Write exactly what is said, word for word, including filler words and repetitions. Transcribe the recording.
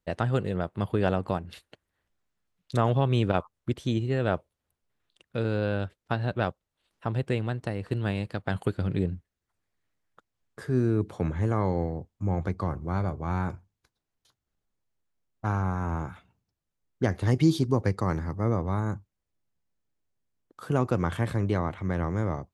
แต่ต้องให้คนอื่นแบบมาคุยกับเราก่อนน้องพอมีแบบวิธีที่จะแบบเออพัฒนาแบบทำให้ตัวเองมั่นใจขึ้นไหมกับการคุยกับคนอื่นคือผมให้เรามองไปก่อนว่าแบบว่าอ่าอยากจะให้พี่คิดบวกไปก่อนนะครับว่าแบบว่าคือเราเกิดมาแค่ครั้งเดียวอะทำไมเราไม่แบบ